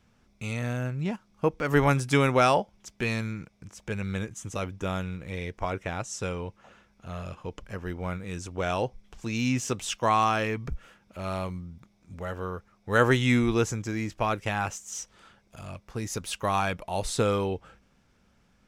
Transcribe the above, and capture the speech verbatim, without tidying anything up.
And yeah, hope everyone's doing well. It's been it's been a minute since I've done a podcast, so uh, hope everyone is well. Please subscribe um, wherever wherever you listen to these podcasts. Uh, please subscribe. Also,